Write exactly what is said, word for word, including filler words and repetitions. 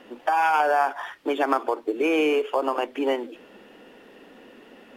sentada, me llaman por teléfono, me piden